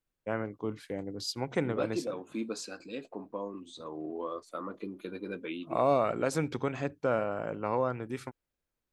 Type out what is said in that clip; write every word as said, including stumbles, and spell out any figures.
يعمل جولف يعني، بس ممكن نبقى دلوقتي نس... بقوا فيه، بس هتلاقيه في كومباوندز او في اماكن كده كده بعيد يعني. اه لازم تكون حتة اللي هو نضيفة.